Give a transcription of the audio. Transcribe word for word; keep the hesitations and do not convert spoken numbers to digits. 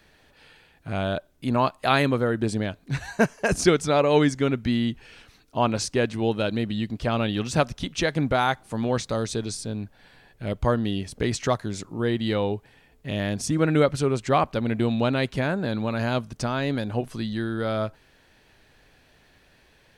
Uh, you know, I am a very busy man, so it's not always going to be on a schedule that maybe you can count on. You'll just have to keep checking back for more Star Citizen, uh, pardon me, Space Truckers Radio, and see when a new episode has dropped. I'm going to do them when I can and when I have the time, and hopefully you're uh,